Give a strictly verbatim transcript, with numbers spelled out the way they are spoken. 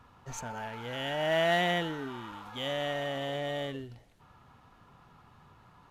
sana gel. Gel.